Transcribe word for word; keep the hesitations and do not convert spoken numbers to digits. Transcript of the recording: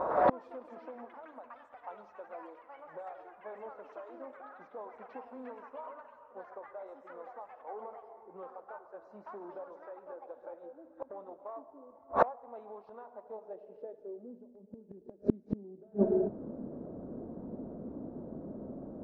Что пришел Мухаммад, они сказали, да, вернулся Саиду и сказал, ты что, принял ислам? Он сказал, да, я принял ислам. Умар ибн Хаттаб со всей силы ударил Саида до крови. Он упал. Фатима, его жена, хотела защищать своего мужа, он тут же со всей силы ударил.